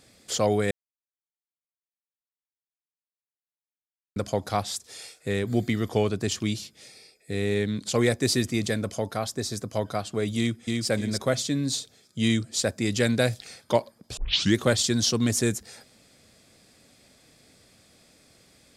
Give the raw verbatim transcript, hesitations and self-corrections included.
So uh, the podcast uh, will be recorded this week. Um, so yeah, this is the Agenda Podcast. This is the podcast where you, you send in the questions, you set the agenda, got your questions submitted.